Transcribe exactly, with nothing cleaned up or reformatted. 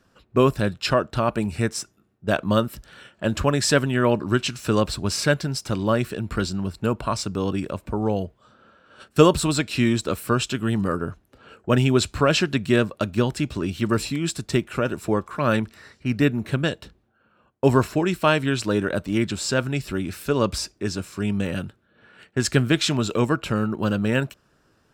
Both had chart-topping hits that month, and twenty-seven-year-old Richard Phillips was sentenced to life in prison with no possibility of parole. Phillips was accused of first-degree murder. When he was pressured to give a guilty plea, he refused to take credit for a crime he didn't commit. Over forty-five years later, at the age of seventy-three, Phillips is a free man. His conviction was overturned when a man